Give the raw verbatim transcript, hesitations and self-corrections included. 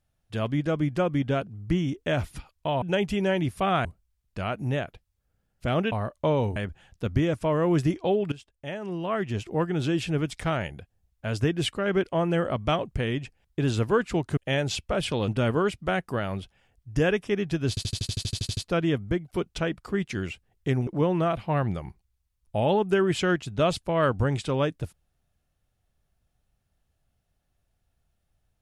w w w dot b f r nineteen ninety-five dot net. Founded R O, the B F R O is the oldest and largest organization of its kind. As they describe it on their About page, it is a virtual and special and diverse backgrounds dedicated to the study of Bigfoot-type creatures and will not harm them. All of their research thus far brings to light the